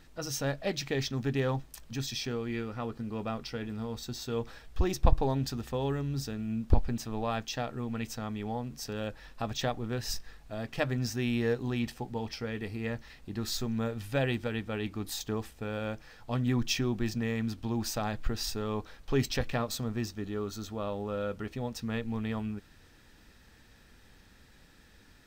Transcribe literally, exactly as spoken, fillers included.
as I say, educational video just to show you how we can go about trading the horses. So please pop along to the forums and pop into the live chat room anytime you want to have a chat with us. Uh, Kevin's the uh, lead football trader here. He does some uh, very very very good stuff uh, on YouTube. His name's Blue Cypress, so please check out some of his videos as well. Uh, but if you want to make money on the